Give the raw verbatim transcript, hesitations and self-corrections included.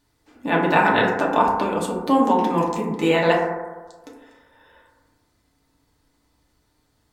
ja mitä hänelle tapahtui osuttuaan Voldemortin tielle.